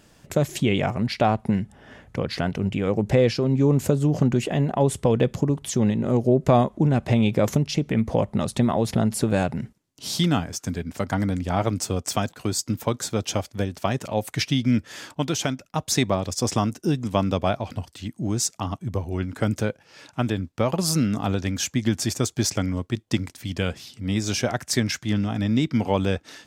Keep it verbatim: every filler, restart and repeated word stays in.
etwa vier Jahren starten. Deutschland und die Europäische Union versuchen durch einen Ausbau der Produktion in Europa unabhängiger von Chipimporten aus dem Ausland zu werden. China ist in den vergangenen Jahren zur zweitgrößten Volkswirtschaft weltweit aufgestiegen und es scheint absehbar, dass das Land irgendwann dabei auch noch die U S A überholen könnte. An den Börsen allerdings spiegelt sich das bislang nur bedingt wider. Chinesische Aktien spielen nur eine Nebenrolle.